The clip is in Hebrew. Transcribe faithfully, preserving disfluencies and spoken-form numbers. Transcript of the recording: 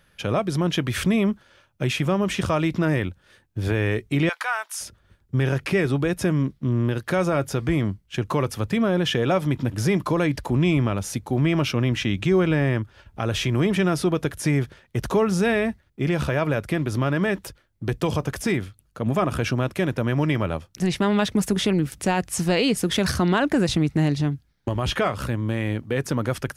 שאלה בזמן שבפנים הישיבה ממשיכה להתנהל. ואיליה כץ מרכז, הוא בעצם מרכז העצבים של כל הצוותים האלה, שאליו מתנקזים כל העדכונים על הסיכומים השונים שהגיעו אליהם, על השינויים שנעשו בתקציב. את כל זה איליה חייב לעדכן בזמן אמת בתוך התקציב. כמובן, אחרי שהוא מעדכן את הממונים עליו. זה נשמע ממש כמו סוג של מבצע צבאי, סוג של חמל כזה שמתנהל שם. ממש כך. הם, בעצם אגף תקציב